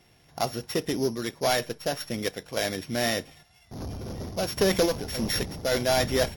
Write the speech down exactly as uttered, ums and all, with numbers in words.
as the tippet will be required for testing if a claim is made. Let's take a look at some six pound I G F